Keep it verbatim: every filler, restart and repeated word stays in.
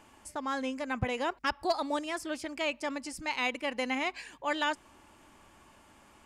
इस्तेमाल नहीं करना पड़ेगा। आपको अमोनिया सोल्यूशन का एक चम्मच इसमें ऐड कर देना है और लास्ट